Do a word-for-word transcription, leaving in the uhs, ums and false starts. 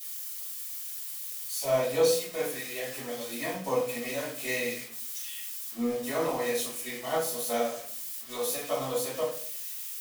O sea, yo sí preferiría que me lo digan porque mira que yo no voy a sufrir más, o sea, lo sepa o no lo sepa,